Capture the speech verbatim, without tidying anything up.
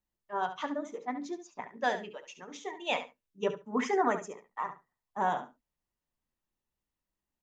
呃攀登雪山之前的那个体能训练也不是那么简单，呃。